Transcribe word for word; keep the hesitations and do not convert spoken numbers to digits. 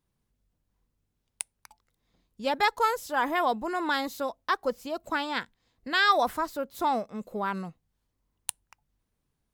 Yɛbɛkɔ nsrahwɛ wɔ Bunoman so akɔtie kwan a na wɔfa so tɔn nkoa no.